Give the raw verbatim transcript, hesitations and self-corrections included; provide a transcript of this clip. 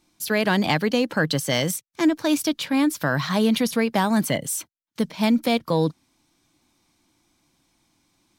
rate on everyday purchases, and a place to transfer high interest rate balances. The PenFed Gold